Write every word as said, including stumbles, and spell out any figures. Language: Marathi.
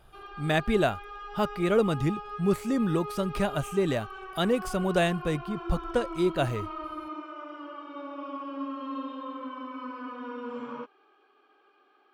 मॅपिला हा केरळमधील मुस्लिम लोकसंख्या असलेल्या अनेक समुदायांपैकी फक्त एक आहे.